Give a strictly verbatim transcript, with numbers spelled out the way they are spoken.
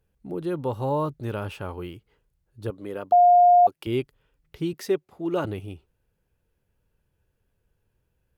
मुझे बहुत निराशा हुई जब मेरा केक ठीक से फूला नहीं।